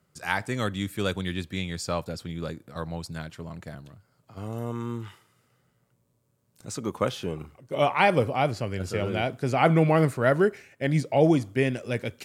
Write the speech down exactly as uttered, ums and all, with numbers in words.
acting, or do you feel like when you're just being yourself, that's when you like are most natural on camera? Um, that's a good question. Uh, I have a, I have something that's to say really... on that because I've known Marlon forever, and he's always been like a